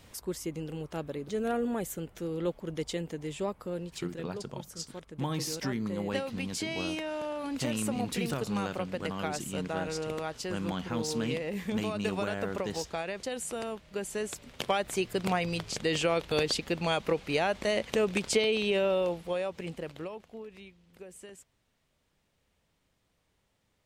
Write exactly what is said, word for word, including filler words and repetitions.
excursie din drumul taberei. În general, nu mai sunt locuri decente de joacă, nici între locuri sunt foarte deteriorate. De obicei, încerc să mă plimb cât mai aproape de casă, dar acest lucru e o adevărată provocare. Încerc să găsesc spații cât mai mici de joacă și cât mai apropiate. De obicei, o iau printre blocuri, găsesc